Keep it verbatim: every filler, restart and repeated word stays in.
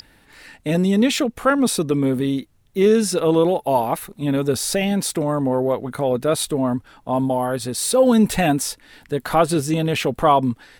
And the initial premise of the movie is a little off. You know, the sandstorm, or what we call a dust storm on Mars, is so intense that it causes the initial problem.